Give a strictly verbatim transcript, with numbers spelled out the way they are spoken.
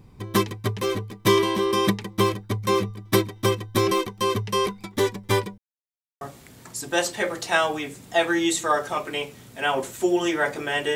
It's the best paper towel we've ever used for our company, and I would fully recommend it.